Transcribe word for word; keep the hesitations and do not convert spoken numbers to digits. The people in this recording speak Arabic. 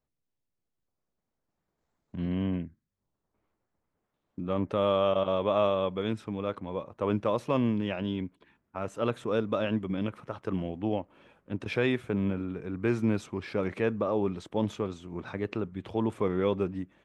امم ده انت بقى برنس ملاكمة بقى. طب انت اصلا يعني هسألك سؤال بقى، يعني بما انك فتحت الموضوع، انت شايف ان ال- البيزنس والشركات بقى والسبونسرز والحاجات اللي بيدخلوا في الرياضة دي